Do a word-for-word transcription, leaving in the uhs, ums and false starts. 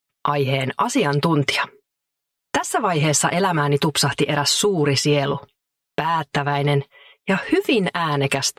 Aiheen asiantuntija. Tässä vaiheessa elämääni tupsahti eräs suuri sielu, päättäväinen ja hyvin äänekäs